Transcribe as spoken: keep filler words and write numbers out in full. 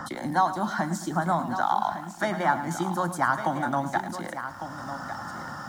觉，你知道，我就很喜欢那种你知道被两个星座夹攻的那种感觉。夹攻的那种感觉。